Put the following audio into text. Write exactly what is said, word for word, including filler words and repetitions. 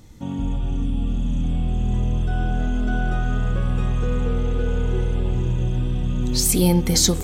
Siente su